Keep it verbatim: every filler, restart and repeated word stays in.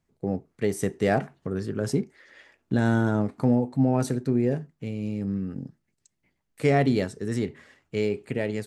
como presetear, por decirlo así, la, cómo, cómo va a ser tu vida, em, ¿qué harías? Es decir, eh, ¿crearías